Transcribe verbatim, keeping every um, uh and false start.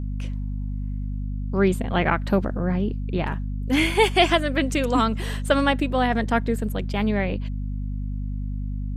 recent, like October, right? Yeah. It hasn't been too long. Some of my people I haven't talked to since like January.